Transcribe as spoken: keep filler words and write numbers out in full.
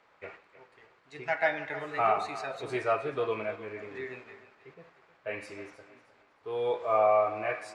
Okay, जितना time interval देंगे हाँ, उसी हिसाब से उसी हिसाब से दो दो मिनट में रीडिंग रीडिंग ठीक है, टाइम सीरीज का। तो नेक्स्ट